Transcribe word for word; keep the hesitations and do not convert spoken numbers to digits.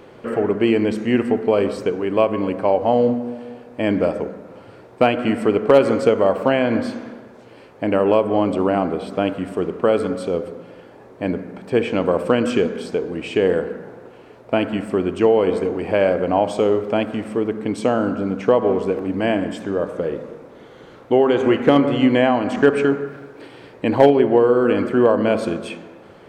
to be in this beautiful place that we lovingly call home and Bethel. Thank you for the presence of our friends and our loved ones around us. Thank you for the presence of and the petition of our friendships that we share. Thank you for the joys that we have, and also thank you for the concerns and the troubles that we manage through our faith. Lord, as we come to you now in Scripture, in Holy Word, and through our message,